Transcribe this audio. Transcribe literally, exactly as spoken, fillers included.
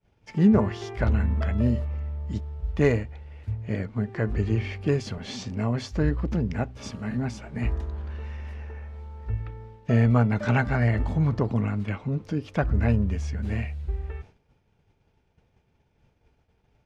次の日かなんかに行って、えー、もう一回ベリフィケーションし直しということになってしまいましたね。えー、まあなかなかね混むとこなんで本当行きたくないんですよね。